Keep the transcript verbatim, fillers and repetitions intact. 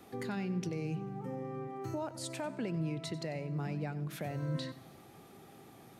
kindly, "What's troubling you today, my young friend?"